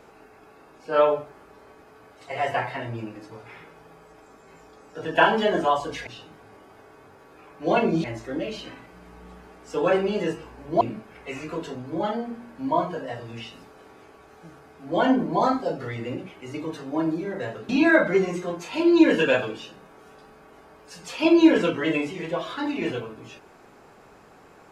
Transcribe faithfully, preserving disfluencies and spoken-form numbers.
So it has that kind of meaning as well. But the danjen is also transformation. One transformation. So what it means is one is equal to one month of evolution. One month of breathing is equal to one year of evolution. Year of breathing is equal to ten years of evolution. So ten years of breathing is equal to one hundred years of evolution.